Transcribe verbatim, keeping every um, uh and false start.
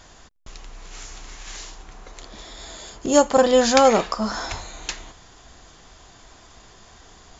я пролежала ка